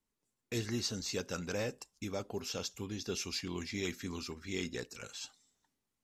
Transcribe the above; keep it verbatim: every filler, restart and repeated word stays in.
És llicenciat en dret i va cursar estudis de Sociologia i Filosofia i Lletres.